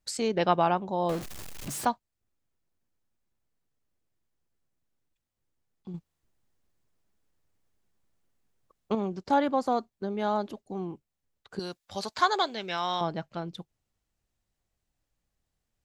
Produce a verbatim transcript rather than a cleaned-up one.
혹시 내가 말한 거 있어? 응, 응, 느타리 버섯 넣으면 조금 그 버섯 하나만 넣으면 약간 좀